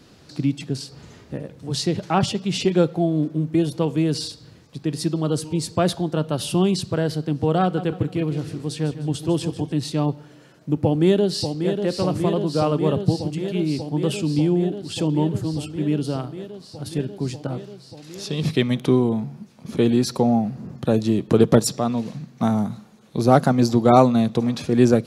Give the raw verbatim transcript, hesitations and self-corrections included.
críticas. É, você acha que chega com um peso, talvez, de ter sido uma das principais contratações para essa temporada, até porque você já mostrou o seu potencial no Palmeiras, Palmeiras e até pela Palmeiras, fala do Galo agora há pouco, de que quando assumiu, o seu nome foi um dos primeiros a, a ser cogitado. Sim, fiquei muito feliz com para de poder participar, no, na, usar a camisa do Galo, né? Estou muito feliz aqui.